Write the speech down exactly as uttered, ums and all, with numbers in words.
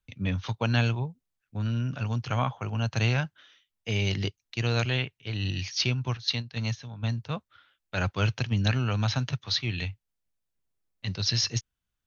me enfoco en algo, un, algún trabajo, alguna tarea, eh, le, quiero darle el cien por ciento en este momento para poder terminarlo lo más antes posible. Entonces,